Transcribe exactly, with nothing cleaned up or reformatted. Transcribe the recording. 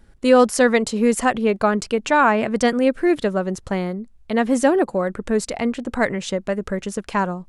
The old servant to whose hut he had gone to get dry evidently approved of Levin's plan, and of his own accord proposed to enter the partnership by the purchase of cattle.